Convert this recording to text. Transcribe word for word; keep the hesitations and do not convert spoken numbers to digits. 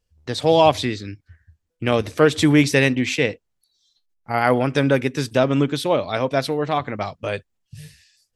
this whole offseason. You know, the first two weeks they didn't do shit. I want them to get this dub in Lucas Oil. I hope that's what we're talking about. But